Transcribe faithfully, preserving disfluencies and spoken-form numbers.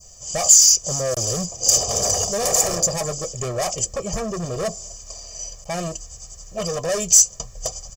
That's a mole in. The next thing to have a do at is put your hand in the middle and wiggle the blades